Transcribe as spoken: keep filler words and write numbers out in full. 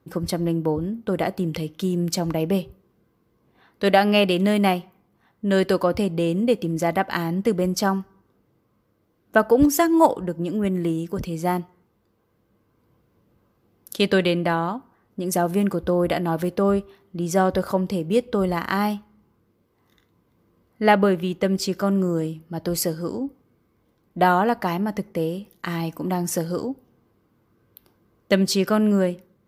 không không bốn tôi đã tìm thấy kim trong đáy bể. Tôi đã nghe đến nơi này, nơi tôi có thể đến để tìm ra đáp án từ bên trong, và cũng giác ngộ được những nguyên lý của thế gian. Khi tôi đến đó, những giáo viên của tôi đã nói với tôi lý do tôi không thể biết tôi là ai là bởi vì tâm trí con người mà tôi sở hữu, đó là cái mà thực tế ai cũng đang sở hữu. Tâm trí con người